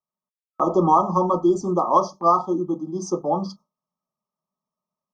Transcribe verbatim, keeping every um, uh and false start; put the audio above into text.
Heute Morgen haben wir das in der Aussprache über die Lissabon